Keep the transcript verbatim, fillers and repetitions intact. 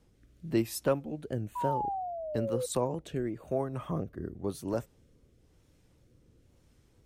They stumbled and fell, and the solitary horn-honker was left